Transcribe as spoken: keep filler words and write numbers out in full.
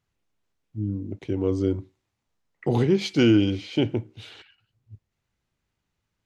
Hm, okay, mal sehen. Oh, richtig.